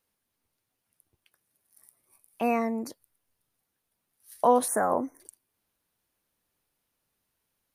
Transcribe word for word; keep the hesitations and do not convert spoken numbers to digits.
And also,